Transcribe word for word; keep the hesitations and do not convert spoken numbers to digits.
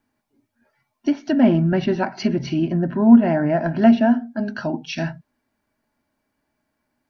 This domain measures activity in the broad area of leisure and culture.